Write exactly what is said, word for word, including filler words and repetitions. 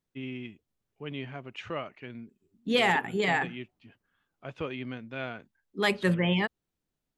the when you have a truck and yeah, yeah. You, I thought you meant that. Like so, the van?